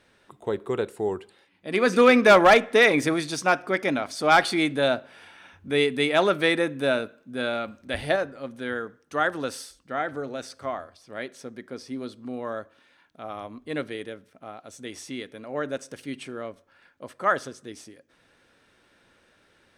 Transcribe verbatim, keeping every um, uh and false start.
quite good at Ford. And he was doing the right things. It was just not quick enough. So actually, the they they elevated the the the head of their driverless driverless cars, right? So because he was more um, innovative uh, as they see it, and or that's the future of of cars as they see it.